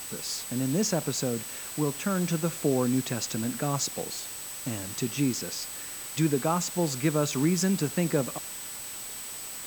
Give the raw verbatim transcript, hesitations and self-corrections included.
And in this episode, we'll turn to the four New Testament Gospels and to Jesus. Do the Gospels give us reason to think of